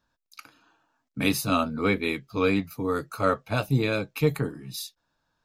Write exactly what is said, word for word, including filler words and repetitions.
Mason Nueve played for Carpathia Kickers.